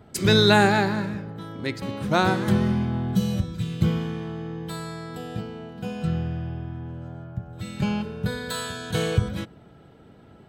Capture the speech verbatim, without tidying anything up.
Makes me laugh, makes me cry.